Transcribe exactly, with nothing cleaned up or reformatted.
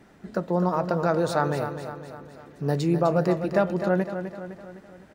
તત્વોનો આતંક આવ્યો સામે. નજીવી બાબતે પિતા પુત્રને